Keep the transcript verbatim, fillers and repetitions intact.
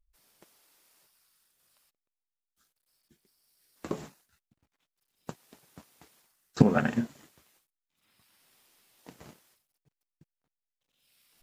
そうだね。